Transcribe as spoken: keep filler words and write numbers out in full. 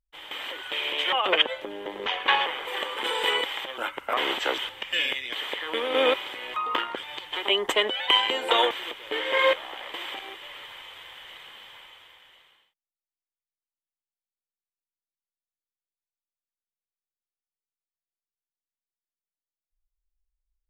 is old.